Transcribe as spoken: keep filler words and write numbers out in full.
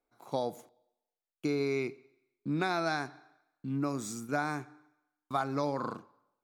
Job, que nada nos da valor